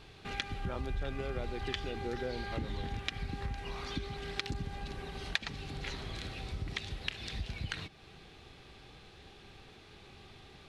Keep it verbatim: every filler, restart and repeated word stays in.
Ramachandra, Radhakrishna, Durga and Hanuman.